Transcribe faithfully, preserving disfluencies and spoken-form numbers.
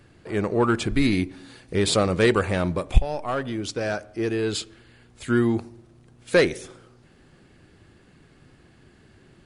in order to be a son of Abraham. But Paul argues that it is through faith.